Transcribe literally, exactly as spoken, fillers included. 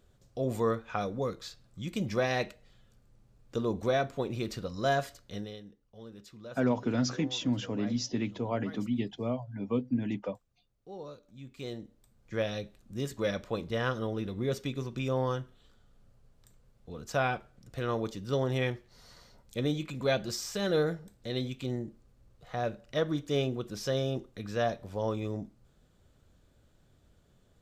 over how it works. You can drag the little grab point here to the left and then only the two left. Alors que l'inscription sur les listes électorales est obligatoire, le vote ne l'est pas. Or you can drag this grab point down and only the rear speakers will be on, or the top, depending on what you're doing here. And then you can grab the center and then you can have everything with the same exact volume